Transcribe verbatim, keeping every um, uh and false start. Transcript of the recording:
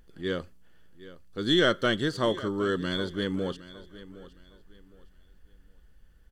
Yeah, yeah. Because you got to think his whole career, man, has been more.